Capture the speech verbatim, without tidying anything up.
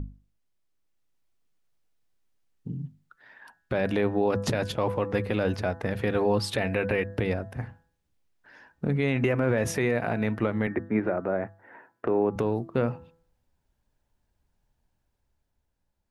हम्म, पहले वो अच्छा अच्छा ऑफर देके ललचाते हैं, फिर वो स्टैंडर्ड रेट पे ही आते हैं। क्योंकि इंडिया में वैसे ही अनएम्प्लॉयमेंट इतनी ज़्यादा है, तो तो